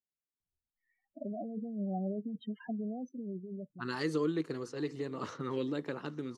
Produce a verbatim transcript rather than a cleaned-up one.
لا ابدا، يعني لازم تشوف حد مناسب ويجيب لك انا معاه. عايز اقول لك، انا بسالك ليه، انا انا والله كان حد من